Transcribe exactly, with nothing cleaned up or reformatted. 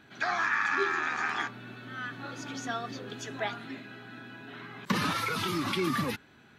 Mystery solved. It's your breath.